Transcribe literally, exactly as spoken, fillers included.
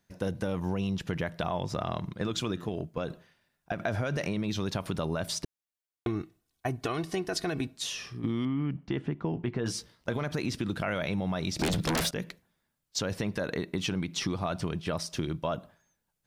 the the range projectiles. Um, it looks really cool, but I've I've heard the aiming is really tough with the left stick. Um, I don't think that's going to be too difficult because, like, when I play E-Speed Lucario, I aim all my E-Speeds with the left stick. So I think that it, it shouldn't be too hard to adjust to. But